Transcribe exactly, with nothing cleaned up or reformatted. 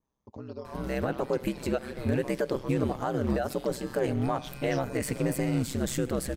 えーまあ、やっぱこれピッチが濡れていたというのもあるんで、あそこはしっかり、まあえーまあ、関根選手のシュートの選